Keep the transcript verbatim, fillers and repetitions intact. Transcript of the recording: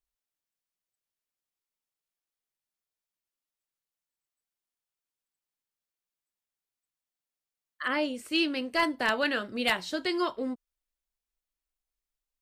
Ay, sí, me encanta. Bueno, mira, yo tengo un